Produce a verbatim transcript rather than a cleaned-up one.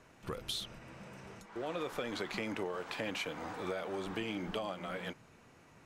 Trips. One of the things that came to our attention that was being done in